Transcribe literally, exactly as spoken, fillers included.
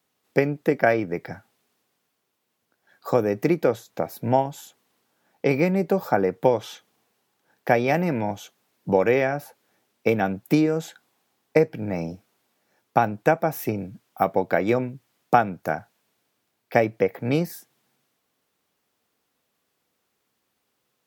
Pentecaideca. Jodetritos tasmos, egeneto jalepos, caianemos boreas, enantíos epnei, pantapasin apocayom panta, caipecnis